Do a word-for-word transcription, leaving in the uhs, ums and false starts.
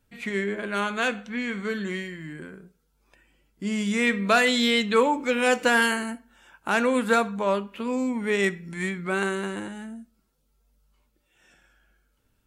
qu'elle en a pu voulu. Il est baillé d'au gratin, elle nous a pas trouvé plus ben.